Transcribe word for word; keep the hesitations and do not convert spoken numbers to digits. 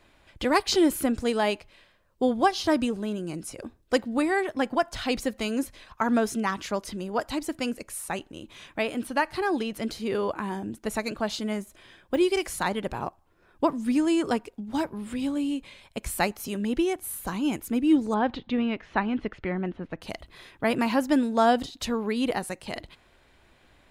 Direction is simply like, well, what should I be leaning into? Like where, like what types of things are most natural to me? What types of things excite me, right? And so that kind of leads into um, the second question is, what do you get excited about? What really, like, what really excites you? Maybe it's science. Maybe you loved doing science experiments as a kid, right? My husband loved to read as a kid.